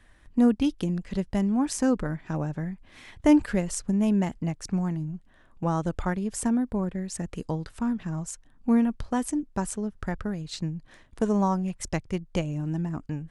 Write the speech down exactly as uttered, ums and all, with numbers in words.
No deacon could have been more sober, however, than Chris when they met next morning, while the party of summer boarders at the old farmhouse were in a pleasant bustle of preparation for the long-expected day on the mountain.